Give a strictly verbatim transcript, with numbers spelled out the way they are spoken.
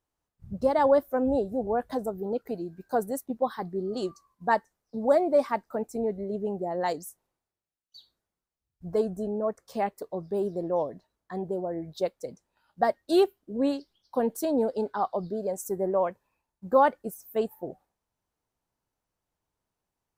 get away from me, you workers of iniquity, because these people had believed. But when they had continued living their lives, they did not care to obey the Lord, and they were rejected. But if we continue in our obedience to the Lord, God is faithful.